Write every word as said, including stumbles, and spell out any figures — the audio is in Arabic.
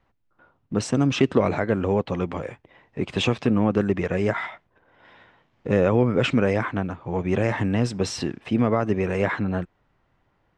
بس انا مشيت له على الحاجه اللي هو طالبها يعني. اكتشفت ان هو ده اللي بيريح. آه، هو مبيبقاش مريحنا انا، هو بيريح الناس، بس فيما بعد بيريحنا انا.